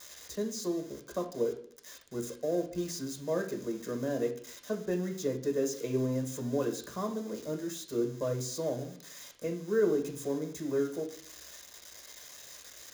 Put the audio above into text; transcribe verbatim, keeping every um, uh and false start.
ten-syllable couplet with all pieces markedly dramatic have been rejected as alien from what is commonly understood by song and rarely conforming to lyrical